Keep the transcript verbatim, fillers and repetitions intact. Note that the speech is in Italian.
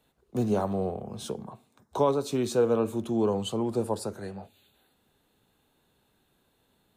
vediamo insomma cosa ci riserverà il futuro. Un saluto e forza Cremo.